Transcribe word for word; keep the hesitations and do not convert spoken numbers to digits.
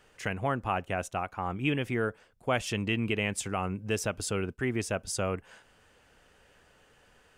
trent horn podcast dot com. Even if your question didn't get answered on this episode or the previous episode,